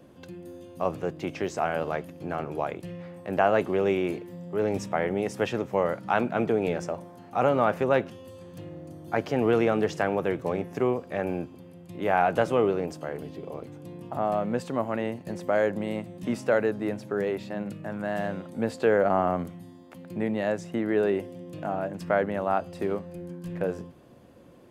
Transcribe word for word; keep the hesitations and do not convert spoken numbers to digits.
of the teachers are like non-white, and that like really really inspired me, especially for I'm, I'm doing A S L. I don't know, I feel like I can really understand what they're going through, and yeah, that's what really inspired me to go. Uh, Mister Mahoney inspired me. He started the inspiration, and then Mister Um, Nunez, he really uh, inspired me a lot too, because